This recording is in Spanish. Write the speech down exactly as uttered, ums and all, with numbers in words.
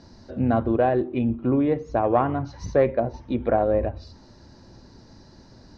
Su hábitat natural incluye sabanas secas y praderas.